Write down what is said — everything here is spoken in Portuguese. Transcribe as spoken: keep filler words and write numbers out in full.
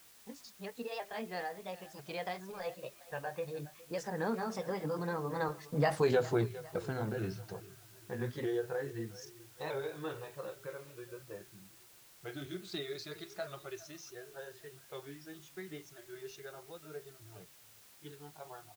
E eu queria ir atrás, mano, as ideias que eu tinha. Eu queria ir atrás dos moleques, velho, pra bater nele. E os caras, não, não, você é doido, vamos não, vamos não. Já foi, já foi. Eu falei, não, beleza, então. Mas eu queria ir atrás deles. É, eu, mano, naquela época era muito doido das ideias, mano. Mas eu juro pra você, eu, se aqueles caras não aparecessem, acho que a gente, talvez a gente perdesse, né? Eu ia chegar na voadora ali no moleque. E eles não estavam armados.